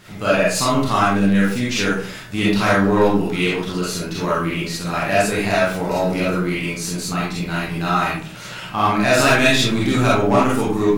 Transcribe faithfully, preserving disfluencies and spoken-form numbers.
But at some time in the near future, the entire world will be able to listen to our readings tonight, as they have for all the other readings since nineteen ninety-nine. Um, as I mentioned, we do have a wonderful group